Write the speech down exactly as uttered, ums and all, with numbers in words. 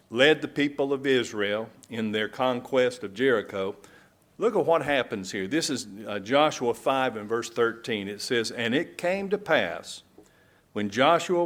led the people of Israel in their conquest of Jericho. Look at what happens here. This is uh, Joshua five and verse thirteen. It says, "And it came to pass, when Joshua